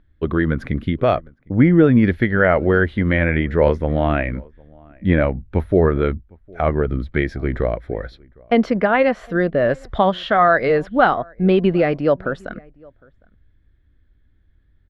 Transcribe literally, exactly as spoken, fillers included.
agreements can keep up. We really need to figure out where humanity draws the line, you know, before the algorithms basically draw it for us. And to guide us through this, Paul Scharre is, well, maybe the ideal person.